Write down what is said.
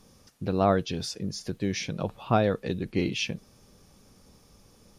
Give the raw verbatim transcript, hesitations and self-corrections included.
The largest institution of higher education.